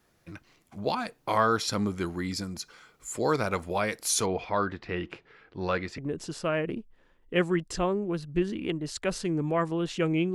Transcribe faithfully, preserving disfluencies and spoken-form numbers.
What are some of the reasons for that, of why it's so hard to take legacy? Society. Every tongue was busy in discussing the marvelous young English